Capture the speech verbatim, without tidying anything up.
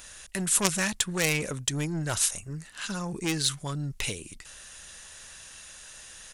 And for that way of doing nothing, how is one paid?